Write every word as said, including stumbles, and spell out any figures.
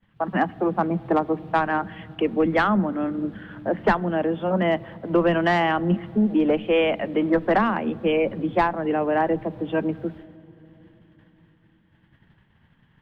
È assolutamente la Toscana che vogliamo, non, siamo una regione dove non è ammissibile che degli operai che dichiarano di lavorare sette giorni su